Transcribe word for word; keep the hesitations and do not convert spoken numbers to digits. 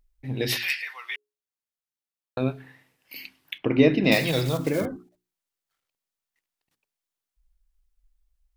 Les volvieron, porque ya tiene años, ¿no? Creo.